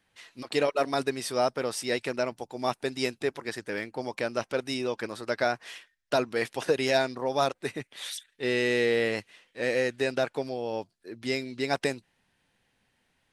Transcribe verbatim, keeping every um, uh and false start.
No quiero hablar mal de mi ciudad, pero sí hay que andar un poco más pendiente porque si te ven como que andas perdido, que no sos de acá, tal vez podrían robarte, eh, eh, de andar como bien, bien atento